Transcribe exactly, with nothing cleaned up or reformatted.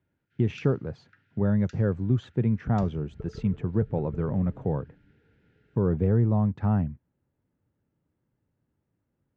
He is shirtless, wearing a pair of loose-fitting trousers that seem to ripple of their own accord. For a very long time.